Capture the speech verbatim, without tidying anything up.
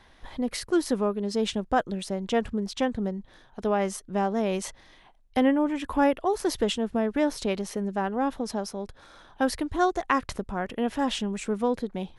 an exclusive organization of butlers and gentlemen's gentlemen, otherwise valets, and in order to quiet all suspicion of my real status in the Van Raffles household, I was compelled to act the part in a fashion which revolted me.